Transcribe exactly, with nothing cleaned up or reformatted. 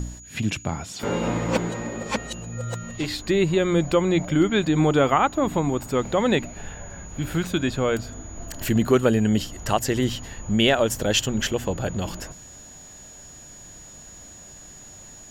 Viel Spaß. Ich stehe hier mit Dominik Glöbel, dem Moderator vom Woodstock. Dominik, wie fühlst du dich heute? Ich fühle mich gut, weil ich nämlich tatsächlich mehr als drei Stunden geschlafen habe heute Nacht.